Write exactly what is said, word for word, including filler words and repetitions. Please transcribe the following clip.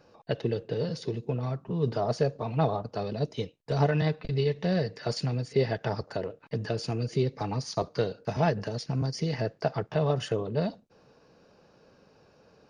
ඇතුළත සුළුකුණාටු දහසක් පමණ වාර්තා වෙලා තියෙනවා. උදාහරණයක් විදිහට එක්දහස් නවසිය හැට හතර, එක්දහස් නවසිය පනස් හත සහ එක්දහස් නවසිය හැත්තෑ අට වර්ෂවල